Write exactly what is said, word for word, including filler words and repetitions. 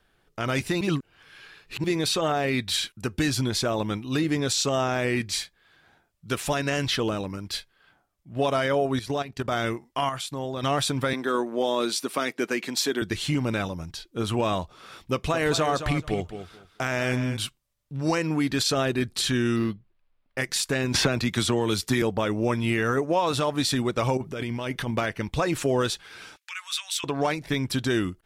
And I think leaving aside the business element, leaving aside the financial element, what I always liked about Arsenal and Arsene Wenger was the fact that they considered the human element as well. The players, the players are, people, are people. And when we decided to extend Santi Cazorla's deal by one year, it was obviously with the hope that he might come back and play for us, but it was also the right thing to do.